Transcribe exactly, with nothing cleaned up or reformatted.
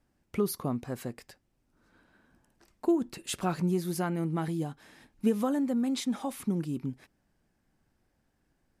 Plusquamperfekt. Gut, sprachen Jesusanne und Maria, wir wollen den Menschen Hoffnung geben.